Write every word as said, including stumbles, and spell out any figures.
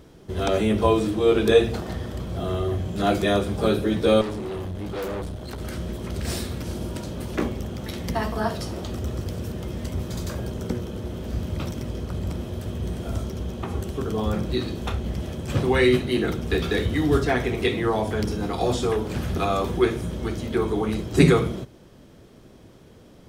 Uh, he imposed his will today. Um, knocked down some clutch free throws. You know, he got awesome. Back left. Uh, for Devon, the way you know that, that you were attacking and getting your offense, and then also uh, with with Udoka, when you think of